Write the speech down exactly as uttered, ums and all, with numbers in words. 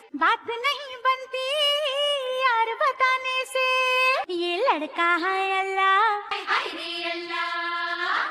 बात नहीं बनती यार बताने से, ये लड़का है अल्लाह।